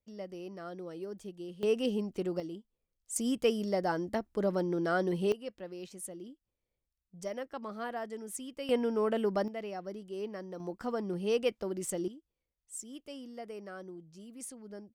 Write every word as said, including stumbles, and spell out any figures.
ಇಲ್ಲದೆ ನಾನು ಅಯೋಧ್ಯೆಗೆ ಹೇಗೆ ಹಿಂತಿರುಗಲಿ? ಸೀತೆಯಿಲ್ಲದ ಅಂತಃಪುರವನ್ನು ನಾನು ಹೇಗೆ ಪ್ರವೇಶಿಸಲಿ? ಜನಕ ಮಹಾರಾಜನು ಸೀತೆಯನ್ನು ನೋಡಲು ಬಂದರೆ ಅವರಿಗೆ ನನ್ನ ಮುಖವನ್ನು ಹೇಗೆ ತೋರಿಸಲಿ? ಸೀತೆಯಿಲ್ಲದೆ ನಾನು ಜೀವಿಸುವುದಂತೂ